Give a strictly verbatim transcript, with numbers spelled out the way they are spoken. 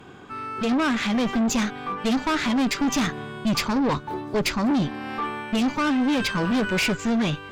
莲儿还未分家，莲花还未出嫁，你瞅我，我瞅你，莲花儿越瞅越不是滋味。